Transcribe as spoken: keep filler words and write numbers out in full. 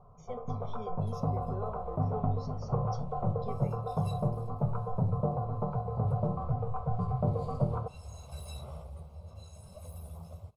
Certifié disque d'or le jour de sa sortie au Québec.